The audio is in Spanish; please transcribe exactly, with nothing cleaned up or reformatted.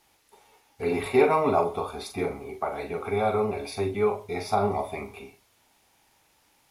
Eligieron la autogestión y para ello crearon el sello Esan Ozenki.